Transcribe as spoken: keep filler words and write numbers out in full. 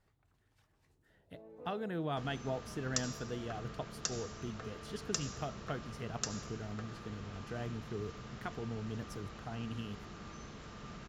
Yeah, I'm going to uh, make Walt sit around for the uh, the Top Sport big bets, just because he po- poked his head up on Twitter. I'm just going to uh, drag him through a couple more minutes of pain here.